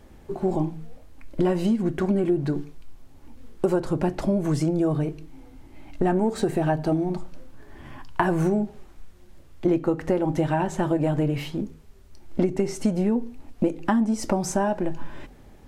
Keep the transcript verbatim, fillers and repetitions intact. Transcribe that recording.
Courant, la vie vous tournait le dos. Votre patron vous ignorait. L'amour se fait attendre. À vous, les cocktails en terrasse à regarder les filles. L'été studio, mais indispensable.